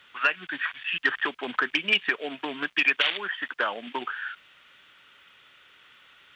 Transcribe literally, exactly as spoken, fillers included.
За ниточку, сидя в теплом кабинете, он был на передовой всегда, он был